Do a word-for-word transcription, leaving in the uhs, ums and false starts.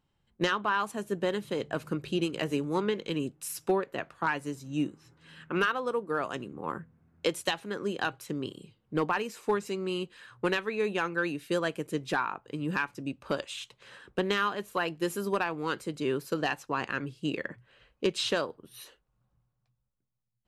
Now Biles has the benefit of competing as a woman in a sport that prizes youth. I'm not a little girl anymore. It's definitely up to me. Nobody's forcing me. Whenever you're younger, you feel like it's a job and you have to be pushed. But now it's like, this is what I want to do, so that's why I'm here. It shows.